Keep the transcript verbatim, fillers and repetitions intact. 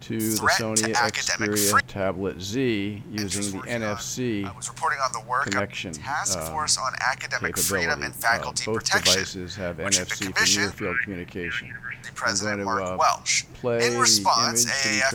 to the Sony Xperia Tablet Z using the N F C uh, was reporting on the work connection Task Force on Academic Freedom and Faculty uh, both Protection, devices have N F C for near-field communication. The President I'm going to uh, Mark Welsh. Play in response, A A F